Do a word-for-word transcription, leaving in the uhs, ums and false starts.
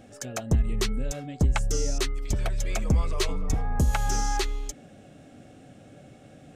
Kız kalanlar yanımda ölmek istiyor.